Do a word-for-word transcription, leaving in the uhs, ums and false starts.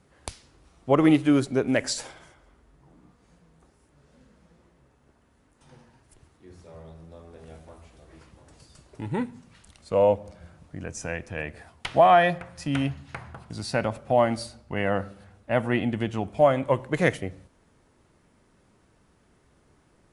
What do we need to do next? Use our nonlinear function of these points. Mm-hmm. So we, let's say, take y, t is a set of points where every individual point, or we can actually